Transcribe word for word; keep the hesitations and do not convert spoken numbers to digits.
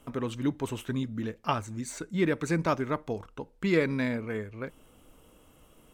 per lo sviluppo sostenibile A S V I S ieri ha presentato il rapporto P N R R